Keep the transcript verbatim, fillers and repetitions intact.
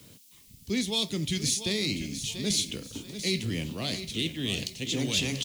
Please welcome to the stage, Mister Adrian Wright. Adrian, take it away.